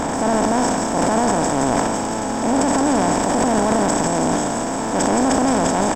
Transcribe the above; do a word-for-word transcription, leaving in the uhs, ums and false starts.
Cada vez más cortadas las líneas. En este camino ocurren en lugar de los terrenos. Los terrenos con ellos van